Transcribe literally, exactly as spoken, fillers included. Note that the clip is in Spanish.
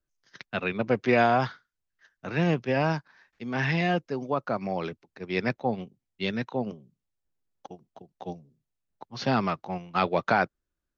La reina pepiada, la reina pepiada, imagínate un guacamole, porque viene con, viene con, con, con, con- ¿cómo se llama? Con aguacate.